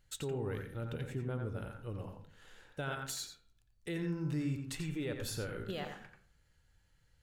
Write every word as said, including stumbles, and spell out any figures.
story, and I don't know if you remember that or not, that in the T V episode, yeah.